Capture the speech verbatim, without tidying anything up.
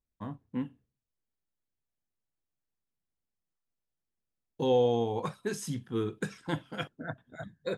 Hein? Hmm. Oh, si peu.